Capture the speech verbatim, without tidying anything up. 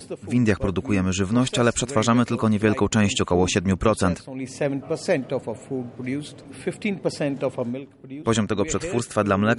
W Indiach produkujemy żywność, ale przetwarzamy tylko niewielką część, około siedem procent. Poziom tego przetwórstwa dla mleka